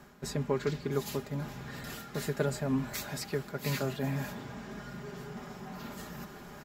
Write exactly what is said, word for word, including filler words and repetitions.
Simple चूड़ी की look होती है ना, उसी तरह से हम इसकी कटिंग कर रहे हैं।